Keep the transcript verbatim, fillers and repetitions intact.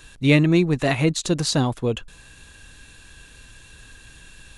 The enemy with their heads to the southward.